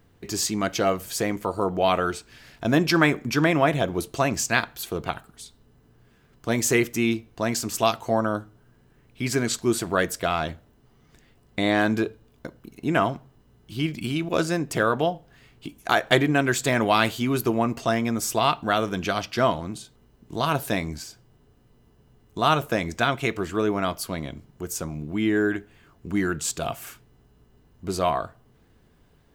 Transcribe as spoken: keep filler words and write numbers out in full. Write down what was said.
to see much of. Same for Herb Waters. And then Jermaine, Jermaine Whitehead was playing snaps for the Packers. Playing safety, playing some slot corner. He's an exclusive rights guy. And, you know, he he wasn't terrible. He, I, I didn't understand why he was the one playing in the slot rather than Josh Jones. A lot of things. A lot of things. Dom Capers really went out swinging with some weird, weird stuff. Bizarre.